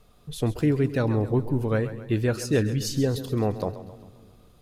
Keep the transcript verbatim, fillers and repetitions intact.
sont prioritairement recouvrés et versés à l'huissier instrumentant.